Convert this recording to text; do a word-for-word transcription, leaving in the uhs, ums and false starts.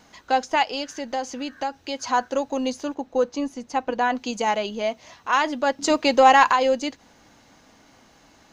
कक्षा एक से दसवीं तक के छात्रों को निःशुल्क कोचिंग शिक्षा प्रदान की जा रही है। आज बच्चों के द्वारा आयोजित